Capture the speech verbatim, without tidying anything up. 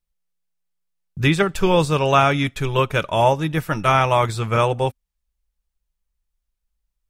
These are tools that allow you to look at all the different dialogues available.